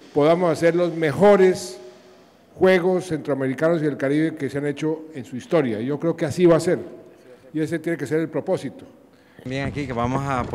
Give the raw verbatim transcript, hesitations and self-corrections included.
podamos hacer los mejores Juegos Centroamericanos y del Caribe que se han hecho en su historia. Yo creo que así va a ser, y ese tiene que ser el propósito. Bien, aquí que vamos a